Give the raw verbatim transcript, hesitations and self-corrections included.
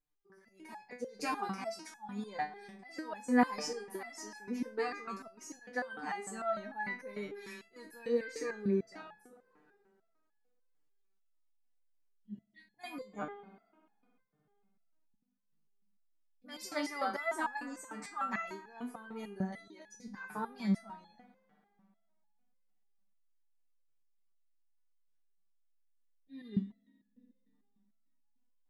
可以开，就是正好开始创业，但是我现在还是暂时属于没有什么头绪的状态，希望以后也可以越做越顺利这样子。嗯，那你的？没事没事，我刚刚想问你想创哪一个方面的业，就是哪方面创业？嗯